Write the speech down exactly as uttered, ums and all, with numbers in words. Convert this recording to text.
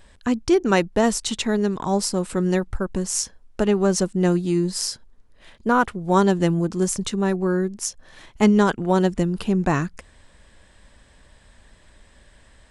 I did my best to turn them also from their purpose, but it was of no use. Not one of them would listen to my words, and not one of them came back.